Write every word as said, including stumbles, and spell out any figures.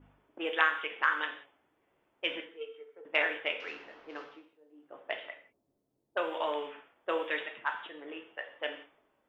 the Atlantic salmon is endangered for the very same reason, you know, due to illegal fishing. So, oh, so there's a catch and release system